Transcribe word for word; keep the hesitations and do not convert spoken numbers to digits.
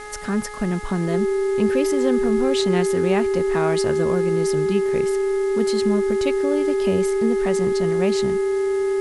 consequent upon them increases in proportion as the reactive powers of the organism decrease, which is more particularly the case in the present generation.